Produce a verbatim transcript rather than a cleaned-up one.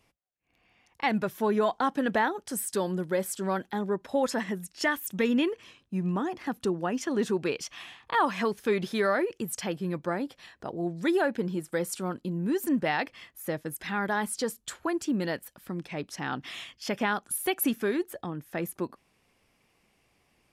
And before you're up and about to storm the restaurant our reporter has just been in, you might have to wait a little bit. Our health food hero is taking a break, but will reopen his restaurant in Muizenberg, Surfers Paradise, just twenty minutes from Cape Town. Check out Sexy Foods on Facebook.